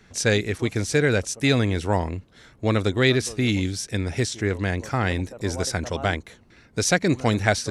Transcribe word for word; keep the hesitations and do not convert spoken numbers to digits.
Say, if we consider that stealing is wrong, one of the greatest thieves in the history of mankind is the central bank. The second point has to